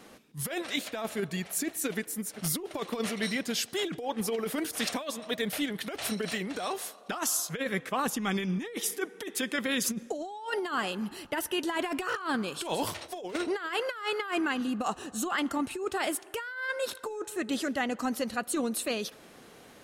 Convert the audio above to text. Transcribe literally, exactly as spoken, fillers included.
Wenn ich dafür die Zitzewitzens super konsolidierte Spielbodensohle fünfzigtausend mit den vielen Knöpfen bedienen darf? Das wäre quasi meine nächste Bitte gewesen. Oh nein, das geht leider gar nicht. Doch, wohl? Nein, nein, nein, mein Lieber. So ein Computer ist gar nicht gut für dich und deine Konzentrationsfähigkeit.